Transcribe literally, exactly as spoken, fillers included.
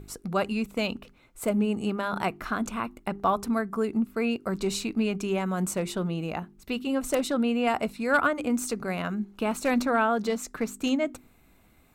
what you think. Send me an email at contact at Baltimore Gluten Free or just shoot me a D M on social media. Speaking of social media, if you're on Instagram, gastroenterologist Christina